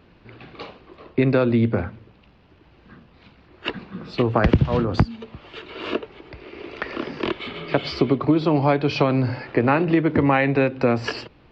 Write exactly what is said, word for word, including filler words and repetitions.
in der Liebe. Soweit Paulus. Ich habe es zur Begrüßung heute schon genannt, liebe Gemeinde, dass